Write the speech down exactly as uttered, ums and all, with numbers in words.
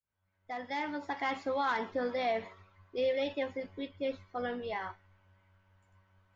They left Saskatchewan to live near relatives in British Columbia.